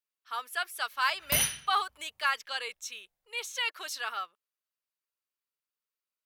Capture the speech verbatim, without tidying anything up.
हमसभ सफाइमे बहुत नीक काज करैत छी। निश्चय खुश रहब।